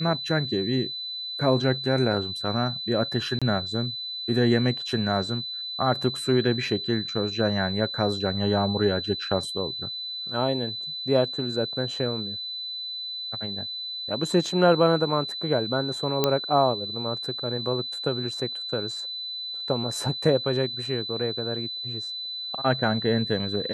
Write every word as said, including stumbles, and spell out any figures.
Ne yapacaksın ki? Bir kalacak yer lazım sana. Bir ateşin lazım. Bir de yemek için lazım. Artık suyu da bir şekil çözeceksin yani. Ya kazacaksın ya yağmur yağacak şanslı olacaksın. Aynen. Diğer türlü zaten şey olmuyor. Aynen. Ya bu seçimler bana da mantıklı geldi. Ben de son olarak A alırdım. Artık hani balık tutabilirsek tutarız. Tutamazsak da yapacak bir şey yok. Oraya kadar gitmişiz. Aa kanka en temizi.